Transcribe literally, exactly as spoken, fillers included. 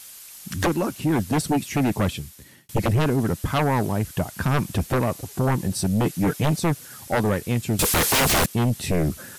Good luck. Here's this week's trivia question. You can head over to power life dot com to fill out the form and submit your answer. All the right answers are entered into